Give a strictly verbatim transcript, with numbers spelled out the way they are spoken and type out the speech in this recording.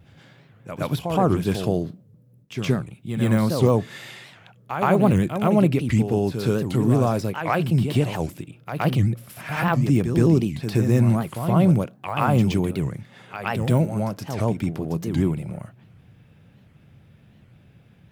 that was, that was part, part of this whole journey. journey you know, you know? So, so I want to I want to get people to, to realize like I can get healthy. I can have the ability to then like find what I enjoy doing. I don't want to tell people what to do anymore.